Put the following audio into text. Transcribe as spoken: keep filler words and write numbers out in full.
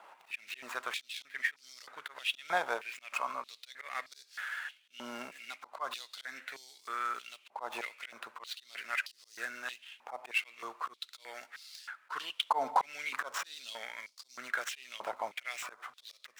w tysiąc dziewięćset osiemdziesiątym siódmym roku to właśnie Mewę wyznaczono do tego, aby na pokładzie okrętu, na pokładzie okrętu Polskiej Marynarki Wojennej papież odbył krótką, krótką komunikacyjną, komunikacyjną taką trasę po Zatoce